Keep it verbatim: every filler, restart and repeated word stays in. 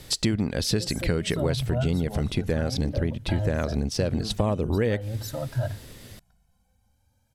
student assistant coach at West Virginia from two thousand three to two thousand seven. His father, Rick,